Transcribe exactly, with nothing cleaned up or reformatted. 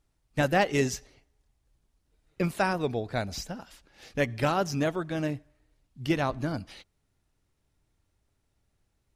Now that is infallible kind of stuff. That God's never going to get outdone.